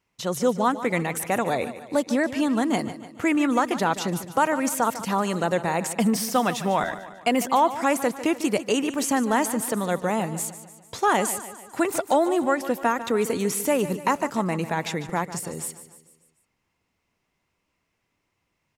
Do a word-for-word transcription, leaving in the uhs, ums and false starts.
you'll want for your next getaway, like European linen, premium luggage options, buttery soft Italian leather bags, and so much more. And is all priced at fifty to eighty percent less than similar brands. Plus, Quince only works with factories that use safe and ethical manufacturing practices.